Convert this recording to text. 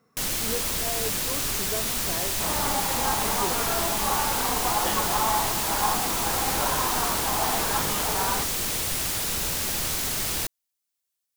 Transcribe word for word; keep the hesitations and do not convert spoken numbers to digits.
Il offrait d'autres avantages